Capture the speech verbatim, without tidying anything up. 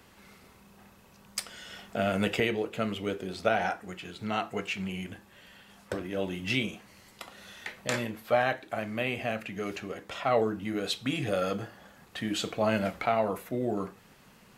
Uh, and the cable it comes with is that, which is not what you need for the L D G. And in fact, I may have to go to a powered U S B hub to supply enough power for